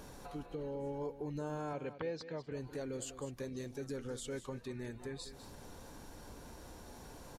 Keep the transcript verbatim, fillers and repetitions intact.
Disputó una repesca frente a los contendientes del resto de continentes.